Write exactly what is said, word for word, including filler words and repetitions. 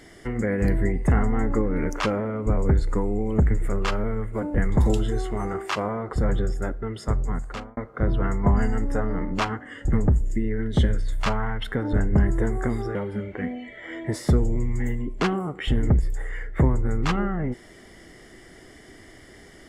But every time I go to the club, I always go looking for love, but them hoes just wanna fuck, so I just let them suck my cock. Cause by morning I'm telling them bye, no feelings, just vibes. Cause when nighttime comes, I doesn't think there's so many options for the life.